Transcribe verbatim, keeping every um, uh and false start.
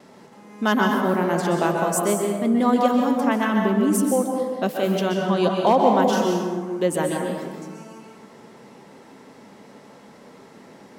من هم فوراً از جا برخاسته و ناگهان تنم به میز خورد و فنجان‌های آب و مشروب به زمین ریخت.